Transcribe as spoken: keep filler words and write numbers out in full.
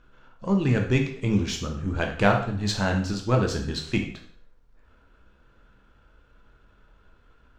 Only a big Englishman who had gout in his hands as well as in his feet.